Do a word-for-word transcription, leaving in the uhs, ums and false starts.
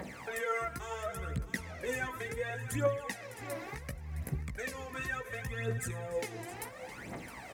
You're on. Me have to get you. Me know me have to get you.